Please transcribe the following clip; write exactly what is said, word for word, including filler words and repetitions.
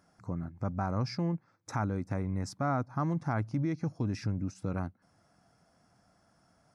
کنن و براشون طلایی ترین نسبت همون ترکیبیه که خودشون دوست دارن.